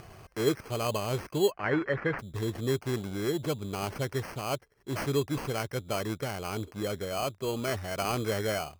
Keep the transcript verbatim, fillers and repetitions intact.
ایک خلاباز کو I S S بھیجنے کے لیے جب ناسا کے ساتھ اسرو کی شراکت داری کا اعلان کیا گیا تو میں حیران رہ گیا۔